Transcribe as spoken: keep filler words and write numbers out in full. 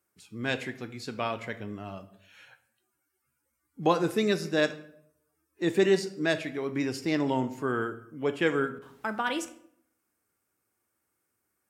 metric, like you said, BioTrack. And, uh, but the thing is that if it is metric, it would be the standalone for whichever. Our bodies